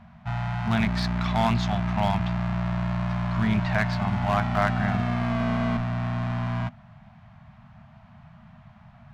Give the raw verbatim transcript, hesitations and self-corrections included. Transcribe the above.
Linux console prompt, green text on black background.